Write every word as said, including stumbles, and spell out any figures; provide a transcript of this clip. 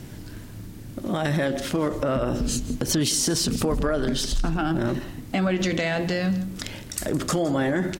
I had four, uh, three sisters, four brothers. Uh-huh. Uh, and what did your dad do? A coal miner.